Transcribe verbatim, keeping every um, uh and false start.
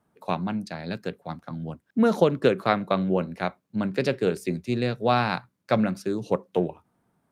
ความมั่นใจและเกิดความกังวลเมื่อคนเกิดความกังวลครับมันก็จะเกิดสิ่งที่เรียกว่ากำลังซื้อหดตัว